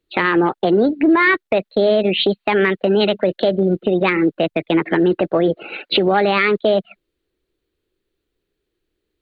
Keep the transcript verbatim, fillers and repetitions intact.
diciamo, enigma, perché riuscisse a mantenere quel che di intrigante, perché naturalmente poi ci vuole anche